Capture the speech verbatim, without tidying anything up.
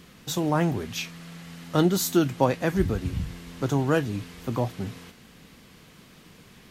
universal language, understood by everybody but already forgotten.